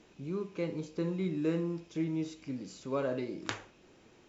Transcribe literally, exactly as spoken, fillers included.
you can instantly learn three new skills what are they